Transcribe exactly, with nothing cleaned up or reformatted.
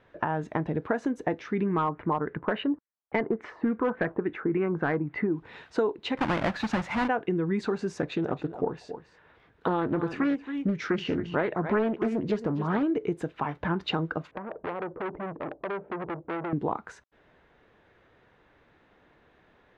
as antidepressants at treating mild to moderate depression, and it's super effective at treating anxiety too. So check out my exercise handout in the resources section of the course. Uh, number three, nutrition, right? Our brain isn't just a mind, it's a five-pound chunk of fat, water, proteins, and other physical building blocks.